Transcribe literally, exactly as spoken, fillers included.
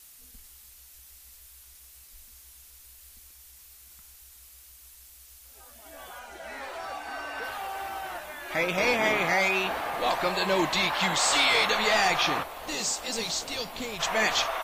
Hey, hey, hey, hey. Welcome to No D Q C A W action. This is a steel cage match